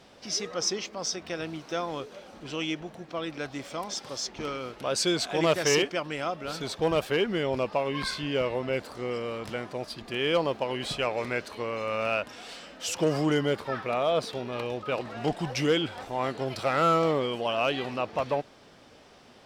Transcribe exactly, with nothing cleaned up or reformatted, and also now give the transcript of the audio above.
Ce qui s'est passé, je pensais qu'à la mi-temps, vous auriez beaucoup parlé de la défense parce que bah, c'est ce qu'on a fait. Assez perméable. Hein. C'est ce qu'on a fait, mais on n'a pas réussi à remettre euh, de l'intensité, on n'a pas réussi à remettre euh, ce qu'on voulait mettre en place. On, a, on perd beaucoup de duels en un contre un, euh, voilà, et on n'a pas d'en...